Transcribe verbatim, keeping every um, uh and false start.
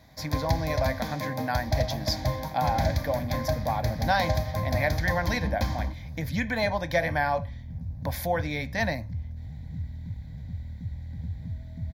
He was only at like one hundred nine pitches uh, going into the bottom of the ninth, and they had a three-run lead at that point. If you'd been able to get him out before the eighth inning,